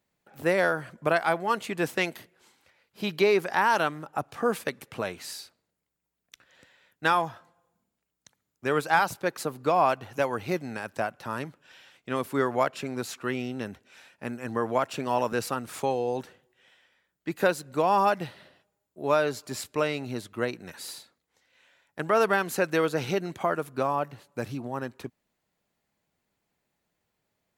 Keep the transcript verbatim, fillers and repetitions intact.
there, but I, I want you to think he gave Adam a perfect place. Now, there was aspects of God that were hidden at that time. You know, if we were watching the screen and, and, and we're watching all of this unfold, because God was displaying his greatness. And Brother Branham said there was a hidden part of God that he wanted to